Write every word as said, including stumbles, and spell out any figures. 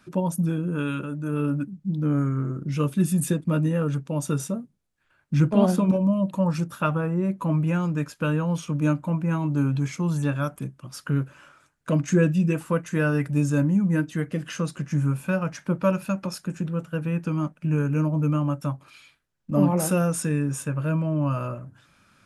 Je pense de, euh, de, de- je réfléchis de cette manière, je pense à ça. Je pense au Ouais. moment quand je travaillais, combien d'expériences ou bien combien de, de choses j'ai ratées. Parce que, comme tu as dit, des fois tu es avec des amis ou bien tu as quelque chose que tu veux faire et tu peux pas le faire parce que tu dois te réveiller demain- le, le lendemain matin. Donc Voilà. ça, c'est, c'est vraiment, euh,